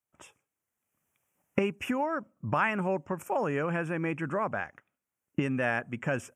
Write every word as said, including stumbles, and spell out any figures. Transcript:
A pure buy and hold portfolio has a major drawback in that because